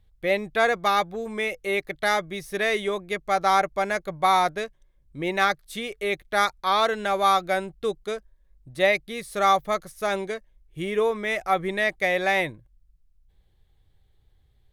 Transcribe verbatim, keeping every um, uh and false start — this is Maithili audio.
पेण्टर बाबूमे एक टा बिसरय योग्य पदार्पणक बाद मीनाक्षी एक टा आर नवागन्तुक जैकी श्रॉफक सङ्ग हीरोमे अभिनय कयलनि।